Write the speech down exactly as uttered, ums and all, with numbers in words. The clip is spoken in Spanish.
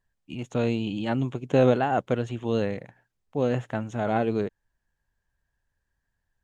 y estoy ando un poquito de velada, pero sí pude, pude descansar algo.